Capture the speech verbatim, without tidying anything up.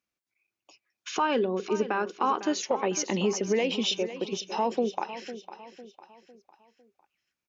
Firelord is about Arthur's rise and his relationship with his powerful wife.